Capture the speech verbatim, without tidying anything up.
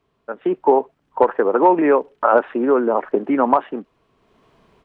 Francisco, Jorge Bergoglio, ha sido el argentino más importante